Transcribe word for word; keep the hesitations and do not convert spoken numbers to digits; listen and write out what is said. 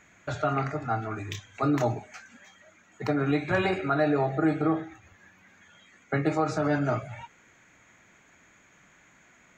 ಕಷ್ಟ ಅನ್ನೋಂಥದ್ದು ನಾನು ನೋಡಿದ್ದೀನಿ. ಒಂದು ಮಗು, ಯಾಕಂದರೆ ಲಿಟ್ರಲಿ ಮನೇಲಿ ಒಬ್ಬರು ಇದ್ದರು ಟ್ವೆಂಟಿ ಫೋರ್ ಸೆವೆನ್